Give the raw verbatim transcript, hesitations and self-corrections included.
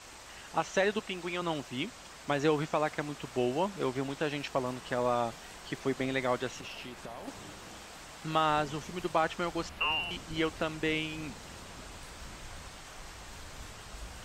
A série do Pinguim eu não vi, mas eu ouvi falar que é muito boa. Eu ouvi muita gente falando que ela que foi bem legal de assistir e tal. Mas o filme do Batman eu gostei e eu também...